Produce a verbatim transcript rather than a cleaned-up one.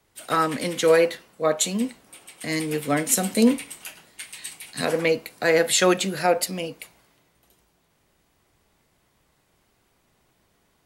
um, enjoyed watching and you've learned something. How to make, I have showed you how to make